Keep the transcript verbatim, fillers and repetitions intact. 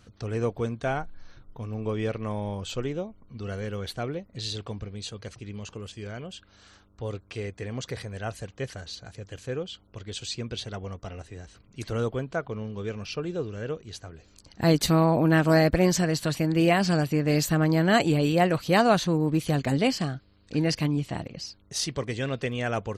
Toledo cuenta con un gobierno sólido, duradero, estable. Ese es el compromiso que adquirimos con los ciudadanos, porque tenemos que generar certezas hacia terceros, porque eso siempre será bueno para la ciudad. Y Toledo cuenta con un gobierno sólido, duradero y estable. Ha hecho una rueda de prensa de estos cien días a las diez de esta mañana y ahí ha elogiado a su vicealcaldesa, Inés Cañizares. Sí, porque yo no tenía la oportunidad